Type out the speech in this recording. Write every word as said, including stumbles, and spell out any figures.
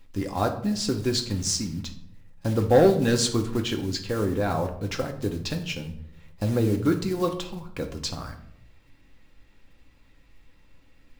The oddness of this conceit and the boldness with which it was carried out attracted attention and made a good deal of talk at the time.